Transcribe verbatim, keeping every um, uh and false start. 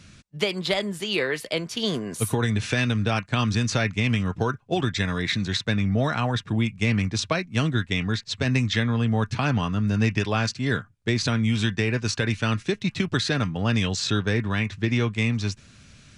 than Gen Zers and teens. According to Fandom dot com's Inside Gaming report, older generations are spending more hours per week gaming, despite younger gamers spending generally more time on them than they did last year. Based on user data, the study found fifty-two percent of millennials surveyed ranked video games as